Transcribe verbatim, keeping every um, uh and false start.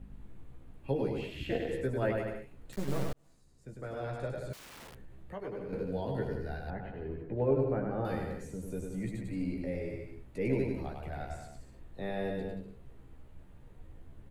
Holy shit, it's been like two months since my last episode. Probably a little bit longer than that, actually. It blows my mind since this used to be a daily podcast. And